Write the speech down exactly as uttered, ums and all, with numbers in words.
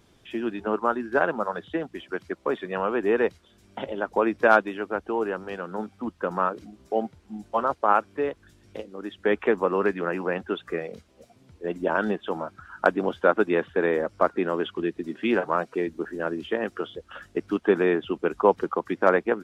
deciso di normalizzare, ma non è semplice, perché poi se andiamo a vedere eh, la qualità dei giocatori, almeno non tutta, ma buon, buona parte, eh, non rispecchia il valore di una Juventus che negli anni insomma ha dimostrato di essere, a parte i nove scudetti di fila, ma anche due finali di Champions e tutte le Supercoppe e Coppa Italia che ha